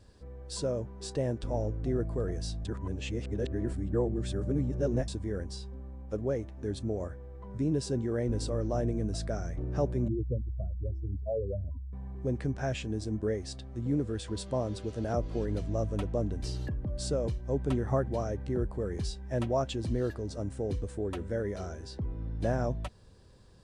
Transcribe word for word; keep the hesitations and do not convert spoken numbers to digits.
So, stand tall, dear Aquarius. But wait, there's more. Venus and Uranus are aligning in the sky, helping you identify blessings all around. When compassion is embraced, the universe responds with an outpouring of love and abundance. So, open your heart wide, dear Aquarius, and watch as miracles unfold before your very eyes. Now,